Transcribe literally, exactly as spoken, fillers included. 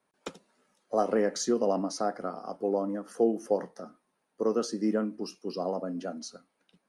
La reacció de la massacre a Polònia fou forta, però decidiren posposar la venjança.